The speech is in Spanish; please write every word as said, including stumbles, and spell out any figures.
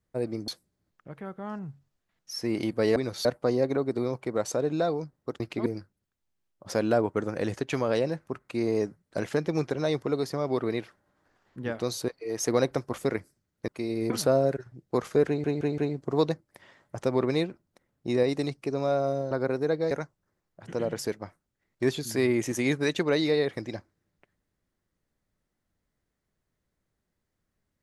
de pingüinos. Ah, qué bacán. Sí, y para allá, bueno, para allá creo que tuvimos que pasar el lago, porque es que, o sea, el lago, perdón, el estrecho de Magallanes, porque al frente de Punta Arenas hay un pueblo que se llama Porvenir. Ya. Entonces eh, se conectan por ferry. Hay que Bueno. cruzar por ferry, ri, ri, ri, por bote, hasta Porvenir, y de ahí tenéis que tomar la carretera que hay hasta la reserva. Y de hecho, Ya. si, si seguís de hecho por ahí llegáis a Argentina.